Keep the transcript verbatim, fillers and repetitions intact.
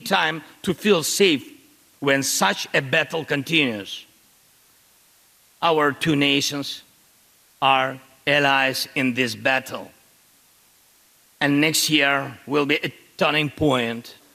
time to feel safe when such a battle continues. Our two nations are allies in this battle. And next year will be a turning point